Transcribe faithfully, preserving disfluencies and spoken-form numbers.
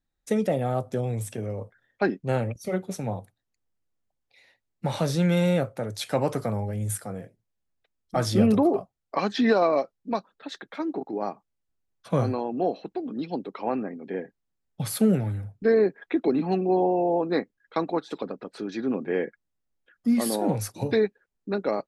てみたいなって思うんですけど、はい。なんやろ、それこそまあ、まあ、初めやったら近場とかの方がいいんですかね。アジアんどう、とか。アジア、まあ、確か韓国は、はい。あの、もうほとんど日本と変わんないので、あ、そうなんや。で、結構日本語ね、観光地とかだったら通じるので、え、あの、そうなんですか？で、なんか、